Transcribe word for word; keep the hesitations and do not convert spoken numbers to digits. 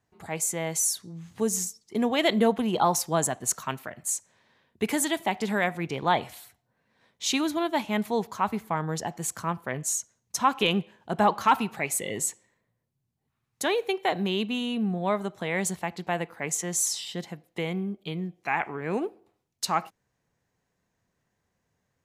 crisis was in a way that nobody else was at this conference, because it affected her everyday life. She was one of a handful of coffee farmers at this conference talking about coffee prices. Don't you think that maybe more of the players affected by the crisis should have been in that room talking?